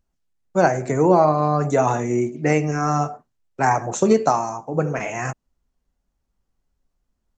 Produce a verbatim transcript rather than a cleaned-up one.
Với lại kiểu ờ, giờ thì đang ờ, làm một số giấy tờ của bên mẹ.